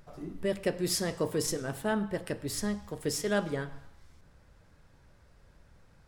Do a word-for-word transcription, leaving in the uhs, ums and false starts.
Père Capucin confessait ma femme, Père Capucin confessait la bien.